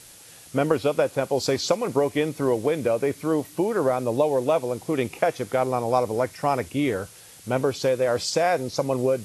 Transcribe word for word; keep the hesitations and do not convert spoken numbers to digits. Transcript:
Members of that temple say someone broke in through a window. They threw food around the lower level, including ketchup, got on a lot of electronic gear. Members say they are saddened someone would